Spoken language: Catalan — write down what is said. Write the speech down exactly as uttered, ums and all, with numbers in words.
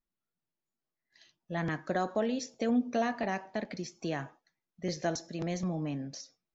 La necròpolis té un clar caràcter cristià, des dels primers moments.